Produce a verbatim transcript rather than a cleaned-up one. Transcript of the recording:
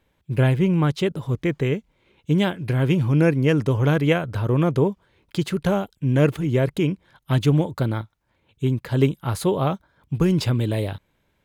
Driving ᱢᱟᱪᱮᱫ ᱦᱚᱛᱮᱛᱮ ᱤᱧᱟᱹᱜ ᱰᱨᱟᱭᱵᱷᱤᱝ ᱦᱩᱱᱟᱹᱨ ᱧᱮᱞ ᱫᱚᱲᱦᱟ ᱨᱮᱭᱟᱜ ᱫᱷᱟᱨᱚᱱᱟ ᱫᱚ ᱠᱤᱪᱷᱩᱴᱟ ᱱᱟᱨᱵᱷᱼᱨᱮᱭᱟᱨᱤᱝ ᱟᱸᱡᱚᱢᱚᱜ ᱠᱟᱱᱟ ᱾ ᱤᱧ ᱠᱷᱟᱹᱞᱤᱧ ᱟᱥᱚᱜᱼᱟ ᱵᱟᱹᱧ ᱡᱷᱟᱢᱮᱞᱟᱭᱟ ᱾